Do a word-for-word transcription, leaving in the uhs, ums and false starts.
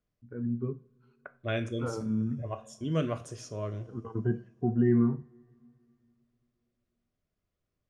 der Liebe. Nein, sonst Ähm. macht's niemand macht sich Sorgen. Oder irgendwelche Probleme.